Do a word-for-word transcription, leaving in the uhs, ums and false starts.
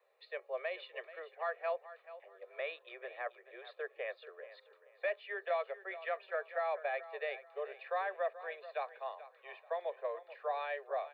Inflammation, improved heart health, and you may even have reduced their cancer risk. Fetch your dog a free Jumpstart trial bag today. Go to try rough greens dot com. Use promo code TRYROUGH.